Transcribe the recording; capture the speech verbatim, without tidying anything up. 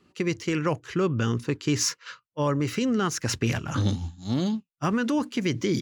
åker vi till rockklubben för Kiss Army Finland ska spela. Mm. Ja, men då åker vi dit.